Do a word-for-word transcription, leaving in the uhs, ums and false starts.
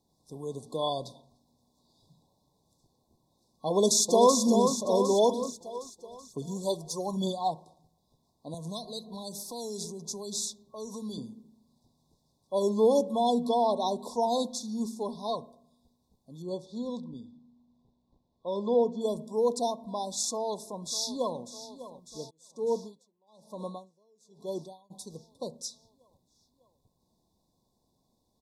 the word of God. I will extol you, O Lord, for you have drawn me up, and have not let my foes rejoice over me. O Lord my God, I cried to you for help, and you have healed me. O Lord, you have brought up my soul from Sheol. You have restored me to life from among those who go down to the pit.